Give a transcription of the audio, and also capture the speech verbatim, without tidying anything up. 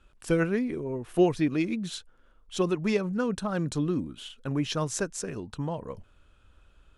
thirty or forty leagues, so that we have no time to lose, and we shall set sail tomorrow."